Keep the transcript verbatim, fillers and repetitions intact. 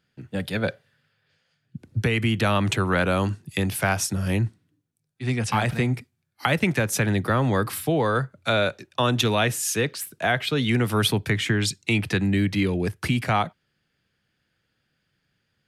Yeah, give it. Baby Dom Toretto in Fast Nine. You think that's happening? I think I think that's setting the groundwork for uh, on July sixth. Actually, Universal Pictures inked a new deal with Peacock